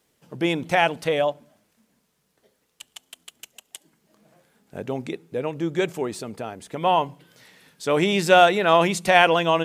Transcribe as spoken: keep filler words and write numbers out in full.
or being tattletale. That don't get, that don't do good for you sometimes. Come on. So he's, uh, you know, he's tattling on